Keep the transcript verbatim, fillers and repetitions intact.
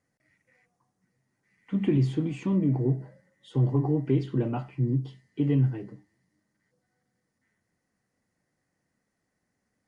Toutes les solutions du groupe sont regroupées sous la marque unique Edenred.